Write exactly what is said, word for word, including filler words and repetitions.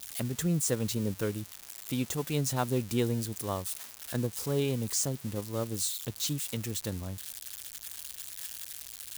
And between seventeen and thirty, the utopians have their dealings with love, and the play and excitement of love is a chief interest in life.